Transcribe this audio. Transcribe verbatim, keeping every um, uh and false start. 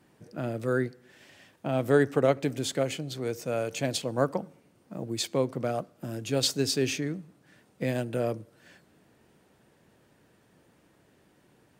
Uh, very, uh, very productive discussions with uh, Chancellor Merkel. Uh, we spoke about uh, just this issue, and um,